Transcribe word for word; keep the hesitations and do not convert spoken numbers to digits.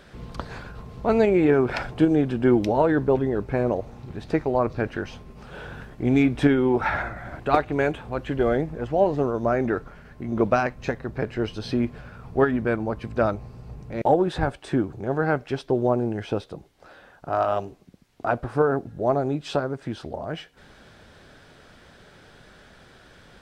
One thing you do need to do while you're building your panel is take a lot of pictures. You need to document what you're doing, as well as a reminder. You can go back, check your pictures to see where you've been, what you've done. And always have two. Never have just the one in your system. Um, I prefer one on each side of the fuselage.